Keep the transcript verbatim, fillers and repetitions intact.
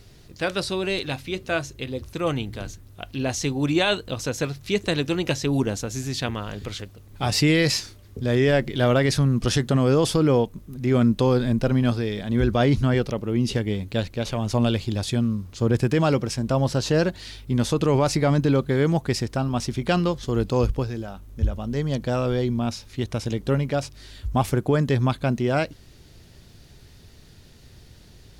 trata sobre las fiestas electrónicas, la seguridad, o sea, hacer fiestas electrónicas seguras, así se llama el proyecto. Así es. La idea, la verdad que es un proyecto novedoso, lo digo en todo en términos de a nivel país, no hay otra provincia que, que, que haya avanzado en la legislación sobre este tema. Lo presentamos ayer y nosotros básicamente lo que vemos que se están masificando, sobre todo después de la, de la pandemia, cada vez hay más fiestas electrónicas, más frecuentes, más cantidad.